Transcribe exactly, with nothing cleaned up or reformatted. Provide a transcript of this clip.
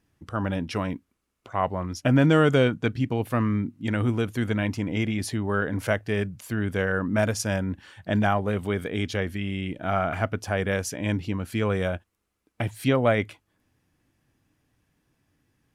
permanent joint problems. And then there are the the people from, you know, who lived through the nineteen eighties who were infected through their medicine and now live with H I V, uh, hepatitis, and hemophilia. I feel like